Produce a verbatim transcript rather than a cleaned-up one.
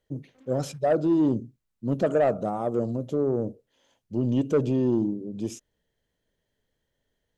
É uma cidade muito agradável, muito bonita de, de